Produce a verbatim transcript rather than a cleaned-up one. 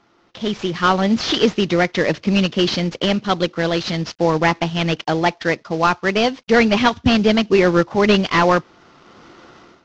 Casey Hollins. She is the Director of Communications and Public Relations for Rappahannock Electric Cooperative. During the health pandemic, we are recording our